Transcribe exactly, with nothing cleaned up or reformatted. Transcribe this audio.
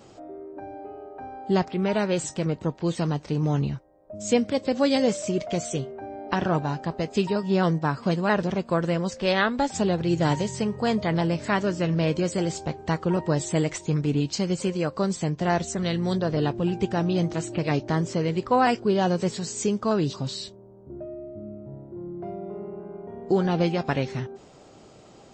La primera vez que me propuso matrimonio. Siempre te voy a decir que sí. Arroba Capetillo-Eduardo. Recordemos que ambas celebridades se encuentran alejados del medio del espectáculo, pues el ex Timbiriche decidió concentrarse en el mundo de la política, mientras que Gaitán se dedicó al cuidado de sus cinco hijos. Una bella pareja.